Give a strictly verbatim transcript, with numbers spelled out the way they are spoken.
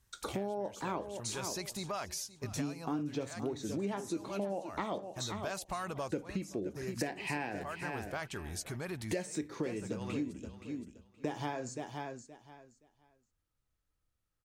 Call out from just sixty bucks. The unjust voices. We have to call out. And the best part about the people that have partner with factories committed to desecrated the beauty, that has that has that has